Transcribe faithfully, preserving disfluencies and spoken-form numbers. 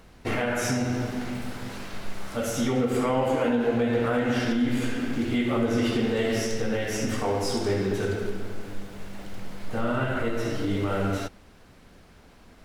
Herzen. Als die junge Frau für einen Moment einschlief, die Hebamme sich dem nächsten, der nächsten Frau zuwendete. Da hätte jemand